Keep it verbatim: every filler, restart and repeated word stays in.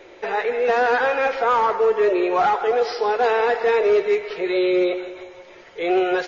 إلا أنا فاعبدني وأقم الصلاة لذكري. إن